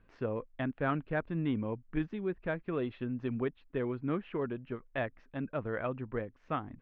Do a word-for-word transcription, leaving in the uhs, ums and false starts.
so and found Captain Nemo busy with calculations in which there was no shortage of x and other algebraic signs.